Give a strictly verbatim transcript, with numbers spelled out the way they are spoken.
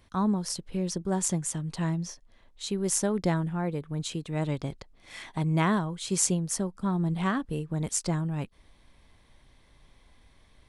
almost appears a blessing sometimes. She was so downhearted when she dreaded it, and now she seemed so calm and happy when it's downright